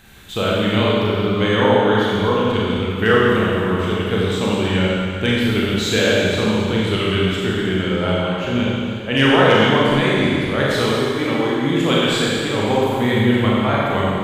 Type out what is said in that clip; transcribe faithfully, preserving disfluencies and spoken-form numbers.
So as we know, the, the mayoral race in Burlington has been very controversial because of some of the uh, things that have been said and some of the things that have been distributed into that election. And, and you're right, I mean, we're Canadians, right? So, you know, we usually just say, you know, vote for me and here's my platform.